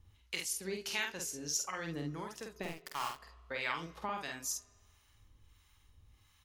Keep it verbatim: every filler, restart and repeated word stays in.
Its three campuses are in the north of Bangkok, Rayong Province,